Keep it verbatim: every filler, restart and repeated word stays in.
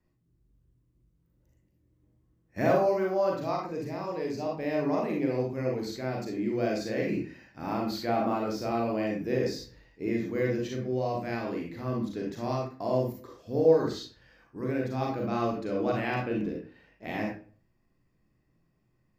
Hello everyone, Talk of the Town is up and running in Eau Claire, Wisconsin, U S A. I'm Scott Montesano, and this is where the Chippewa Valley comes to talk. Of course, we're going to talk about uh, what happened at